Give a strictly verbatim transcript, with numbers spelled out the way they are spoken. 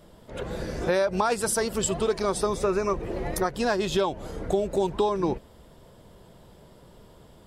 É, mas essa infraestrutura que nós estamos fazendo aqui na região, com o contorno